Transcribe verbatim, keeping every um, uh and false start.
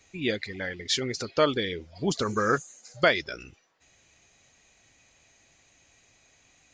día que la elección estatal de Württemberg, Baden.